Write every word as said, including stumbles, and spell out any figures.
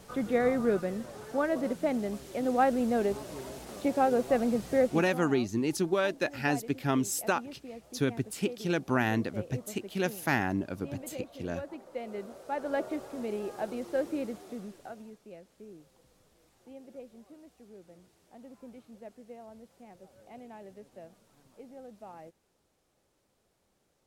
Mister Jerry Rubin, one of the defendants in the widely noticed Chicago seven conspiracy. Whatever reason, it's a word that has become stuck to a particular brand of a particular fan of a particular. The invitation was extended by the Lectures Committee of the Associated Students of U C S B. The invitation to Mister Rubin, under the conditions that prevail on this campus and in Isla Vista, is ill-advised.